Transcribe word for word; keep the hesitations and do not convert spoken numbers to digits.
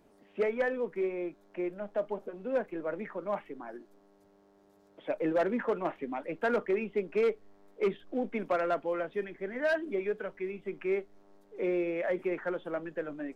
si hay algo que, que no está puesto en duda es que el barbijo no hace mal. O sea, el barbijo no hace mal. Están los que dicen que es útil para la población en general y hay otros que dicen que eh, hay que dejarlo solamente a los médicos.